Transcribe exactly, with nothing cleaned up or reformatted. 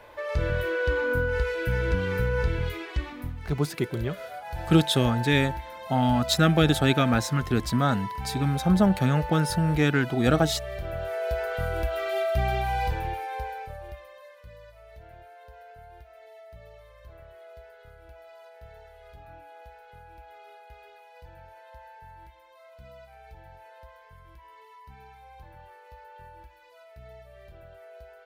그게 못 쓰겠군요. 그렇죠. 이제 어, 지난번에도 저희가 말씀을 드렸지만 지금 삼성 경영권 승계를 두고 여러 가지